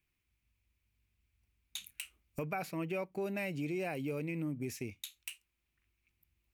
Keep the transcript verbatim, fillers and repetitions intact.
Ọbásanjọ́ kó Nàìjíríà yọ nínú gbèsè.